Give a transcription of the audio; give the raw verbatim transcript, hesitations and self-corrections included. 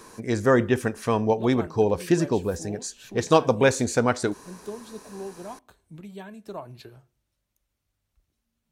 is very different from what we would call a physical blessing. It's, it's not the blessing so much that